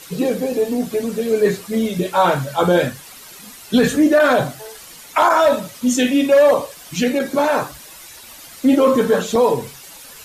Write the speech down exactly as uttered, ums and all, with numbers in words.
Dieu veut de nous que nous ayons l'esprit d'Anne. Amen. L'esprit d'Anne. Anne, il s'est dit non, je n'ai pas une autre personne.